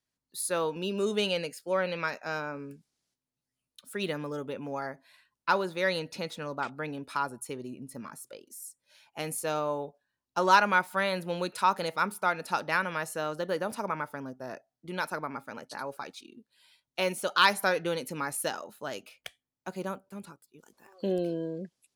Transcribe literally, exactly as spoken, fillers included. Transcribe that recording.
so me moving and exploring in my um, freedom a little bit more, I was very intentional about bringing positivity into my space. And so a lot of my friends, when we're talking, if I'm starting to talk down on myself, they'll be like, don't talk about my friend like that. Do not talk about my friend like that. I will fight you. And so I started doing it to myself. Like, okay, don't don't talk to you like that. Mm.